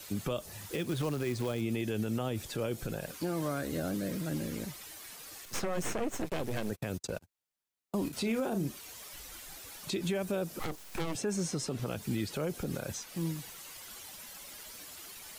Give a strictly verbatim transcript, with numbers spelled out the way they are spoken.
But it was one of these where you needed a knife to open it. Oh, right, yeah, I know, I know, yeah. So I say to the guy behind the counter, oh, do you, um, do, do you have a, a pair of scissors or something I can use to open this? Mm.